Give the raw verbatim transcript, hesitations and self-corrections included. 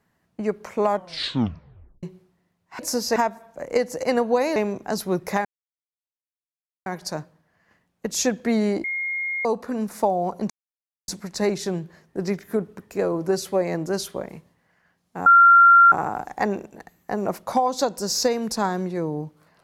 You plot to have it in a way same as with character. It should be open for interpretation, that it could go this way and this way. Uh, uh, and and of course at the same time you